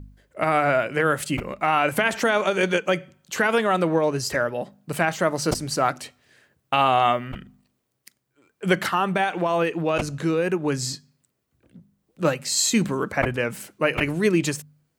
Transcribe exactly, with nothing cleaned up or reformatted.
Uh, there are a few. Uh, the fast travel, uh, the, the, like traveling around the world is terrible. The fast travel system sucked. Um, the combat, while it was good, was like super repetitive. Like, like really just